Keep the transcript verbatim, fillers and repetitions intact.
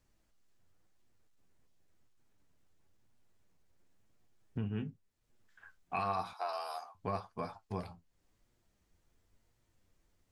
हम्म। आहा। वाह वाह वाह।